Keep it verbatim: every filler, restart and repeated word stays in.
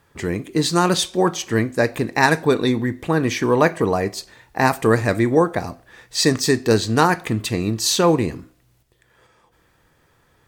drink is not a sports drink that can adequately replenish your electrolytes after a heavy workout, since it does not contain sodium.